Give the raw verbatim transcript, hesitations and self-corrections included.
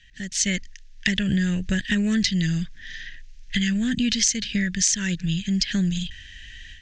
That's it. I don't know, but I want to know. And I want you to sit here beside me and tell me.